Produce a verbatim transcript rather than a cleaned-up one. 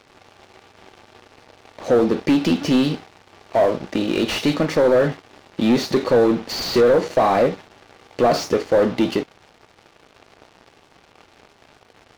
hold the P T T of the H D controller, use the code zero five plus the four digit